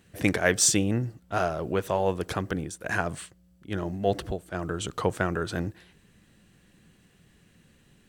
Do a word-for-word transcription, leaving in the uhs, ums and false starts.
I think I've seen uh, with all of the companies that have, you know, multiple founders or co-founders, and